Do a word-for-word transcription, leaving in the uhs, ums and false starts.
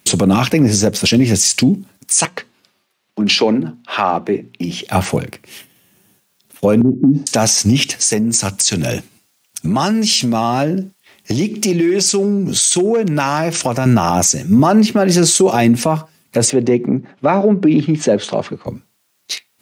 darüber nachdenken, das ist selbstverständlich, dass ich es tue, zack, und schon habe ich Erfolg. Freunde, ist das nicht sensationell? Manchmal liegt die Lösung so nahe vor der Nase. Manchmal ist es so einfach, dass wir denken, warum bin ich nicht selbst drauf gekommen?